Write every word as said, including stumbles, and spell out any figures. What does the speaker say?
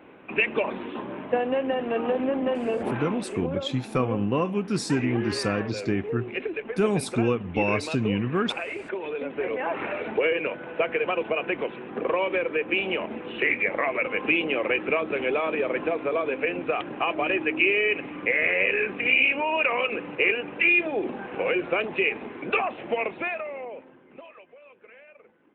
for dental school, but she fell in love with the city and decided to stay for dental school at Boston University. Bueno, saque de manos para Tecos. Robert de Piño. Sigue Robert de Piño. Retrasa en el área, rechaza la defensa. Aparece quién? El tiburón. El Tibu. Joel Sánchez. Dos por cero.